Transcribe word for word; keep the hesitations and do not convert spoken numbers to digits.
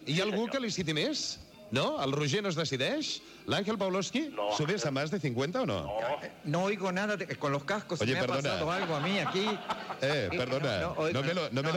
Hi ha algú que li citi més? ¿No? ¿El Roger no es decideix? ¿L'Ángel Pavlovsky? No, ¿subes a más de cincuenta o no? No, no oigo nada de, con los cascos. Oye, me ha perdona. pasado algo a mí aquí. Eh, perdona. No, no, no, no me lo... No me